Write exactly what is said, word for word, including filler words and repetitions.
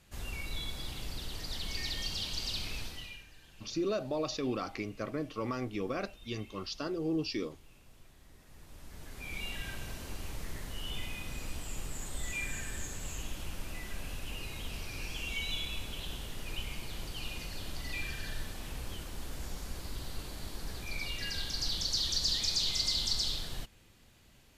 Mozilla vol assegurar que Internet romangui obert i en constant evolució.